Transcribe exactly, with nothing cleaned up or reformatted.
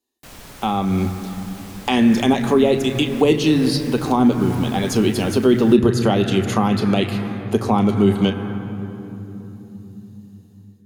Um, and, and that creates, it, it wedges the climate movement, and it's a, it's, you know, it's a very deliberate strategy of trying to make the climate movement